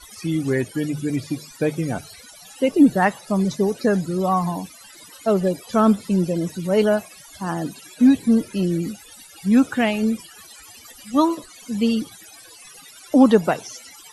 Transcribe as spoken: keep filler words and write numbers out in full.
see where twenty twenty-six is taking us. Stepping back from the short-term brouhaha over Trump in Venezuela and Putin in Ukraine, will the order-based